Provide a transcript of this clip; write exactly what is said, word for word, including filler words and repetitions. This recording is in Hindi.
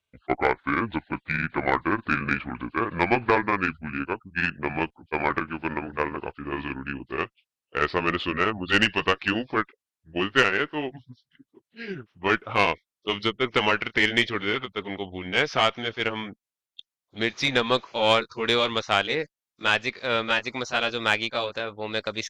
पकाते हैं जब तक कि टमाटर तेल नहीं छोड़ देता है। नमक डालना नहीं भूलिएगा क्योंकि नमक टमाटर के ऊपर नमक डालना काफी ज्यादा जरूरी होता है, ऐसा मैंने सुना है, मुझे नहीं पता क्यों बट बोलते आए हैं तो बट हाँ, तो जब तक टमाटर तेल नहीं छोड़ देते तब तक उनको भूनना है। साथ में फिर हम मिर्ची, नमक और थोड़े और मसाले, मैजिक मैजिक मसाला जो मैगी का होता है वो मैं कभी